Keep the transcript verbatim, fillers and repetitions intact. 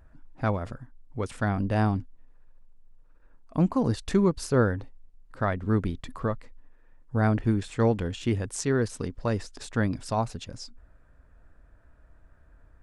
however, was frowned down. "Uncle is too absurd," cried Ruby to Crook, round whose shoulders she had seriously placed a string of sausages.